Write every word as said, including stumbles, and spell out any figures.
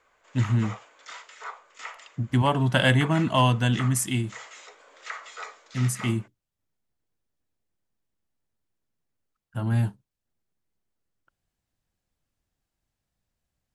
مهم. دي برضو تقريبا اه ده الام اس اي. ام اس اي. تمام.